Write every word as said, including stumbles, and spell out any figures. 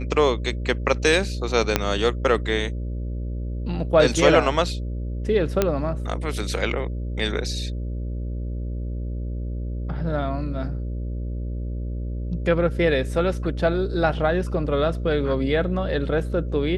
centro, ¿qué, qué parte es? O sea, de Nueva York, pero que... ¿El suelo nomás? Sí, el suelo nomás. Ah, pues el suelo, mil veces. A la onda. ¿Qué prefieres? ¿Solo escuchar las radios controladas por el gobierno el resto de tu vida?